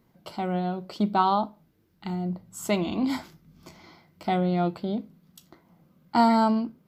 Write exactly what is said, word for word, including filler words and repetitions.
karaoke bar and singing karaoke. Um,